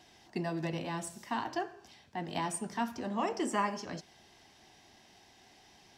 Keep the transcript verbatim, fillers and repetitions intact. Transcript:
Genau wie bei der ersten Karte, beim ersten Krafttier. Und heute sage ich euch,